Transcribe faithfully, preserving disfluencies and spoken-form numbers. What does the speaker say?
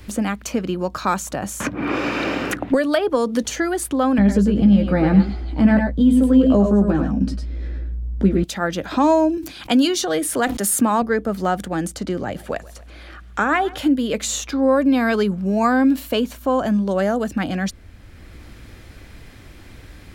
an activity will cost us. We're labeled the truest loners of the Enneagram and are easily overwhelmed. We recharge at home and usually select a small group of loved ones to do life with. I can be extraordinarily warm, faithful, and loyal with my inner